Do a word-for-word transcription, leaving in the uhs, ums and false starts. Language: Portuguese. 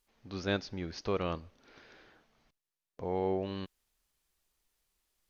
duzentos mil estourando. Ou um